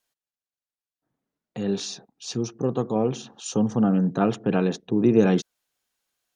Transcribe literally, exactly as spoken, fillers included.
Els seus protocols són fonamentals per a l'estudi de la història.